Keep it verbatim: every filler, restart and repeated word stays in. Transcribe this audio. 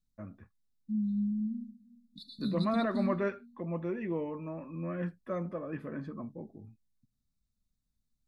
Mm, De todas no sé maneras, como tan- te, como te digo, no, no es tanta la diferencia tampoco.